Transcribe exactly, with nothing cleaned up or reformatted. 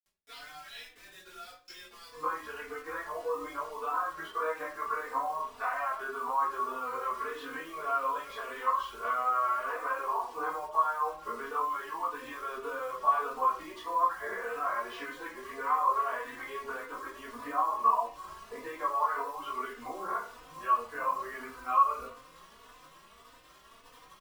Bezig met Greg Holland, wie nog de uitgesprek en Greg Holland. Nou ja, dit is mooi dat de frisse wien links en rechts. Ik ben er ook helemaal fijn op. We zijn ook met jongen, dus hier de pilot wordt iets klok. Nou ja, de juist de finale rij, die begint direct op het hier van Fjalen al. Ik denk dat we al onze minuten moe hebben. Ja, de Fjalen begint in de finale.